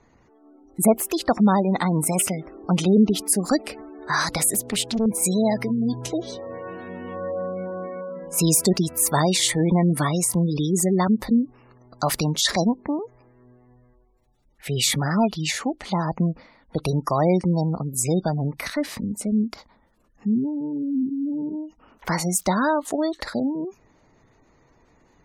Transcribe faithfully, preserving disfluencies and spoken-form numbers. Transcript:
Setz dich doch mal in einen Sessel und lehn dich zurück. Ah, das ist bestimmt sehr gemütlich. Siehst du die zwei schönen weißen Leselampen auf den Schränken? Wie schmal die Schubladen mit den goldenen und silbernen Griffen sind. Hm, was ist da wohl drin?